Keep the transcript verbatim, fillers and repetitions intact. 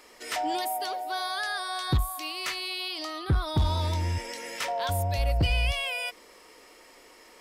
No es tan fácil, no. Has perdido.